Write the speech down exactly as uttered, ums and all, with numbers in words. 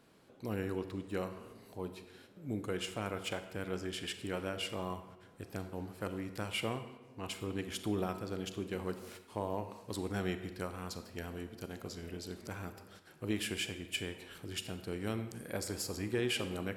Nagyon jól tudja, hogy munka és fáradtság, tervezés és kiadása egy templom felújítása, másfelől mégis túllát ezen, és tudja, hogy ha az Úr nem építi a házat, hiába építenek az őrözők. Tehát a végső segítség az Istentől jön, ez lesz az ige is, ami a